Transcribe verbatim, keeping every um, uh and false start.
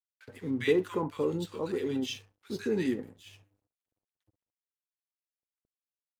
Embed components of the image within the image.